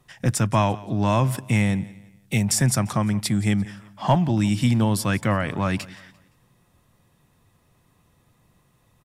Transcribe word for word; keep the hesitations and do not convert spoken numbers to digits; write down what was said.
It's about love. And, and since I'm coming to him humbly, he knows like, all right, like,